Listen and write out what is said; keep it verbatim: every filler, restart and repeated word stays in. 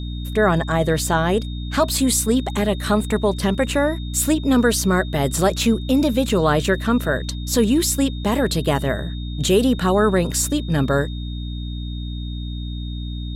on either side helps you sleep at a comfortable temperature. Sleep Number smart beds let you individualize your comfort, so you sleep better together. J D Power ranks Sleep Number